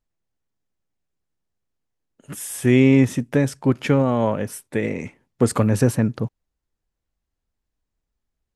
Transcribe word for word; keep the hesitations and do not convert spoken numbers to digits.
Sí, sí te escucho, este, pues con ese acento.